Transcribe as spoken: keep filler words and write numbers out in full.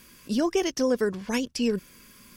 You'll get it delivered right to your